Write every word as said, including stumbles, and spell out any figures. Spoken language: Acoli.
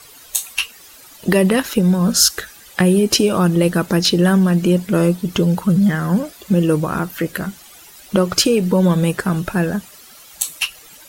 Gaddafi Mosque aye tye ot lega pa cilam madit loyo ki tung kunyango me lobo Afrika dok tye i boma me Kampala.